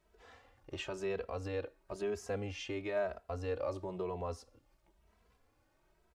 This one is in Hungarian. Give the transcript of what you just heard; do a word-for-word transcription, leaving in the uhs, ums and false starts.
És azért, azért az ő személyisége, azért azt gondolom, az